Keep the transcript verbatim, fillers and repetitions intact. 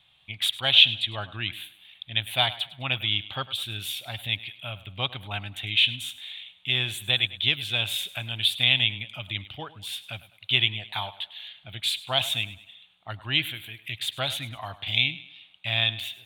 expression to our grief. And in fact, one of the purposes, I think, of the book of Lamentations is that it gives us an understanding of the importance of getting it out, of expressing our grief, of expressing our pain, and